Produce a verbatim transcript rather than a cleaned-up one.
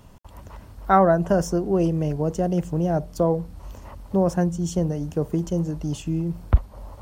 奥兰特是位于美国加利福尼亚州洛杉矶县的一个非建制地区。